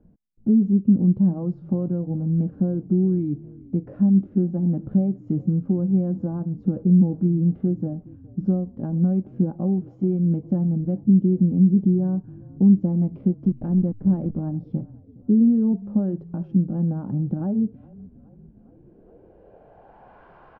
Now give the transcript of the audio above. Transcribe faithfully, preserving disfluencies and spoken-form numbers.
Risiken und Herausforderungen. Michael Burry, bekannt für seine präzisen Vorhersagen zur Immobilienkrise, sorgt erneut für Aufsehen mit seinen Wetten gegen Nvidia und seiner Kritik an der K I-Branche. Leopold Aschenbrenner, ein drei